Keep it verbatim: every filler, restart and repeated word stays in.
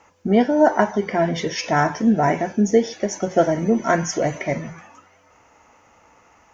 Mehrere afrikanische Staaten weigerten sich, das Referendum anzuerkennen.